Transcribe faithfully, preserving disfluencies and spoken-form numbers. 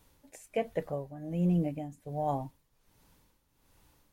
He looked skeptical when leaning against the wall.